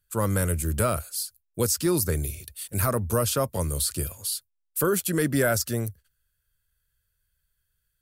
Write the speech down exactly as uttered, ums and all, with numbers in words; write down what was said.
Scrum Manager does, what skills they need, and how to brush up on those skills. First, you may be asking,